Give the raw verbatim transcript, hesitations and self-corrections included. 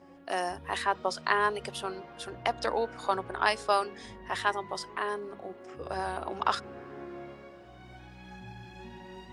Uh, hij gaat pas aan. Ik heb zo'n, zo'n app erop, gewoon op een iPhone. Hij gaat dan pas aan op, uh, om acht